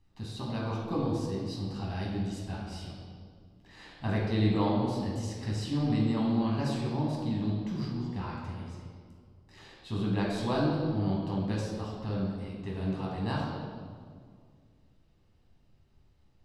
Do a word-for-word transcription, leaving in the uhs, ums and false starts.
semble avoir commencé son travail de disparition. Avec l'élégance, la discrétion, mais néanmoins l'assurance qui l'ont toujours caractérisé. Sur The Black Swan, on entend Bess Orton et Devendra Banhart,